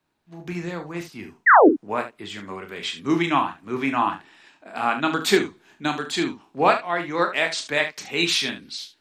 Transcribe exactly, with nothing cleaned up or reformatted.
will be there with you. What is your motivation? Moving on, moving on. Uh, number two, number two, what are your expectations?